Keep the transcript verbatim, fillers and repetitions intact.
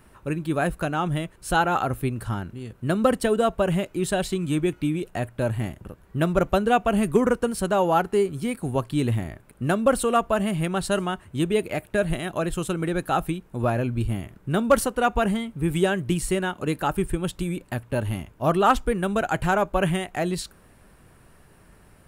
और इनकी वाइफ का नाम है सारा अरफीन खान। नंबर चौदह पर है ईशा सिंह, ये भी एक टीवी एक्टर हैं। नंबर पंद्रह पर है गुणरत्न सदावर्ते, ये एक वकील हैं। नंबर सोलह पर है हेमा शर्मा, ये भी एक एक्टर हैं और ये सोशल मीडिया पे काफी वायरल भी हैं। नंबर सत्रह पर हैं विवियन डी सेना और ये काफी फेमस टीवी एक्टर हैं। और लास्ट पे नंबर अठारह पर हैं एलिस